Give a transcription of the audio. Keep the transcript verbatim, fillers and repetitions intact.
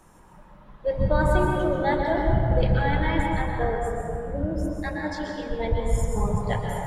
With passing through matter, they ionize and thus lose energy in many small steps.